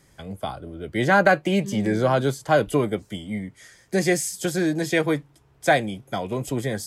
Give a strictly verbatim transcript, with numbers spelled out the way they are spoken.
想法，对不对？比如像他第一集的时候，他就是他有做一个比喻，那些就是那些会在你脑中出现的